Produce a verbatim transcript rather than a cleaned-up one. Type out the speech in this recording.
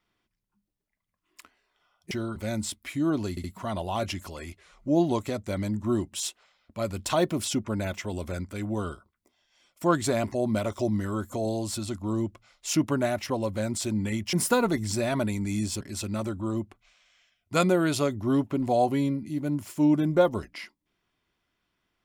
Events purely chronologically, we'll look at them in groups, by the type of supernatural event they were. For example, medical miracles is a group, supernatural events in nature. Instead of examining these is another group. Then there is a group involving even food and beverage.